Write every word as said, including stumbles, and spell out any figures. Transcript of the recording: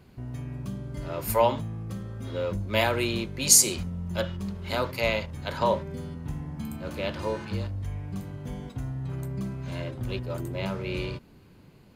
uh, from the Mary P C at Healthcare at Home. Healthcare at Home here, and click on Mary